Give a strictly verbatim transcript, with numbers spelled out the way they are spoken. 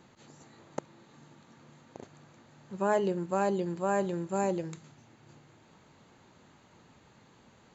валим валим валим валим